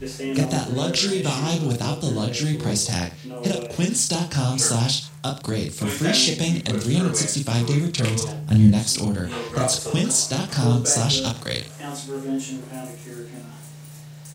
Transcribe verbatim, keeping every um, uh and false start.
Get that luxury vibe without the luxury price tag. Hit up quince.com slash upgrade for free shipping and three hundred sixty-five day returns on your next order. That's quince.com slash upgrade. Ounce of prevention, pound of cure, kind of